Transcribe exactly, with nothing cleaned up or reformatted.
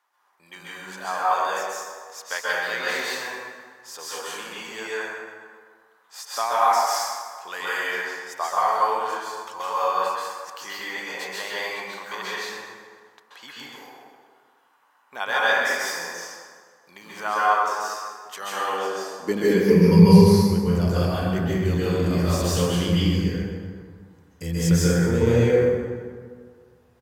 News outlets, speculation, social media, stocks, players, stockholders, clubs, security and exchange commission, people. Now that makes sense. News outlets, journalists, benefit from the most with the unpredictability of social media. Insert player.